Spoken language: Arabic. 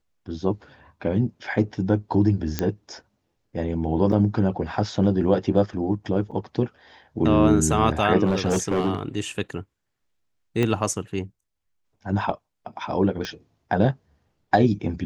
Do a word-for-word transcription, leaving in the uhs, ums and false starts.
بالظبط. كمان في حته ده الكودينج بالذات، يعني الموضوع ده ممكن اكون حاسه انا دلوقتي بقى في الورك لايف اكتر، اه انا سمعت والحاجات اللي عنه انا ده شغال بس فيها ما دول. عنديش فكرة ايه اللي حصل فيه. انا ه- هقول لك يا باشا، انا اي